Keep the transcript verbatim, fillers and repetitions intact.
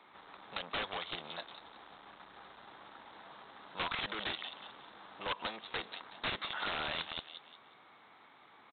เหมือนไปหัวหินนะบอกให้ดูดิรถมันติดติดหาย